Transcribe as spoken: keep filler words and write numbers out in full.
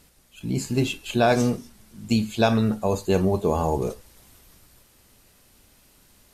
Schließlich schlagen die Flammen aus der Motorhaube.